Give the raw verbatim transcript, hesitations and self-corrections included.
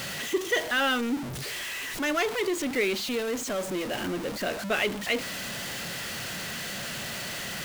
um, my wife might disagree. She always tells me that I'm a good cook, but I, I